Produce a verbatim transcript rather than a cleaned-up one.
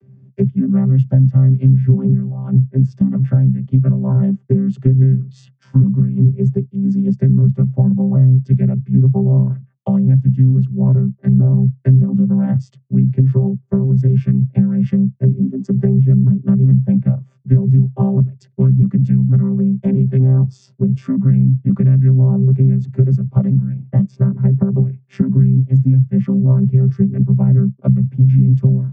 If you'd rather spend time enjoying your lawn instead of trying to keep it alive, there's good news. TruGreen is the easiest and most affordable way to get a beautiful lawn. All you have to do is water and mow, and they'll do the rest. Weed control, fertilization, aeration, and even some things you might not even think of. They'll do all of it, while you can do literally anything else. With TruGreen, you could have your lawn looking as good as a putting green. That's not hyperbole. TruGreen is the official lawn care treatment provider of the P G A Tour.